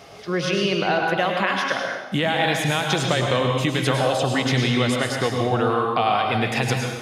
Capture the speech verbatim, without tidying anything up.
regime of Fidel Castro. Yeah, and it's not just by boat. Cubans are also reaching the U S Mexico border uh, in the tens of